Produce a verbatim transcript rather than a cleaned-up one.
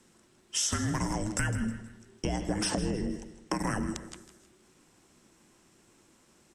Sembra del teu o a qualsevol arreu.